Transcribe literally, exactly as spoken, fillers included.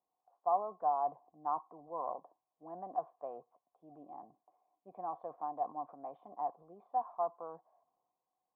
Follow God, Not the World, Women of Faith, T B N. You can also find out more information at lisa harper